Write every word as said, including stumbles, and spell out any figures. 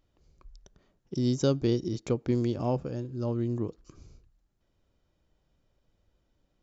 Elizabeth IS dropping Me off At Lornie Road